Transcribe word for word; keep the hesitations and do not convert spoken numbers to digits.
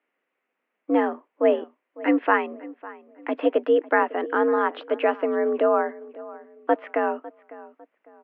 No, wait, I'm fine. I take a deep breath and unlatch the dressing room door. Let's go.